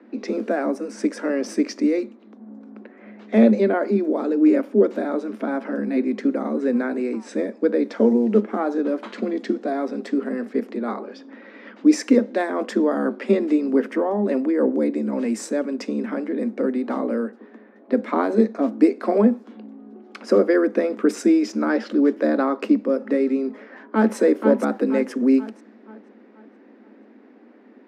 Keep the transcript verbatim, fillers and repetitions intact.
eighteen thousand six hundred sixty-eight dollars. And in our e-wallet, we have four thousand five hundred eighty-two dollars and ninety-eight cents with a total deposit of twenty-two thousand two hundred fifty dollars. We skip down to our pending withdrawal, and we are waiting on a one thousand seven hundred thirty dollars deposit of Bitcoin. So if everything proceeds nicely with that, I'll keep updating, I'd say, for about the next week.